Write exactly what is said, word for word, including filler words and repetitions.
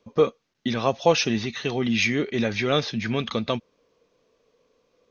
Il rapproche les écrits religieux et la violence du monde contemporain.